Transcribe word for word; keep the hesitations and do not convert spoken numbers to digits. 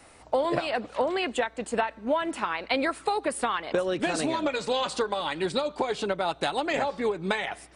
Only, yeah. ob only objected to that one time, and you're focused on it. Billy this Cunningham. woman has lost her mind. There's no question about that. Let me yes. help you with math.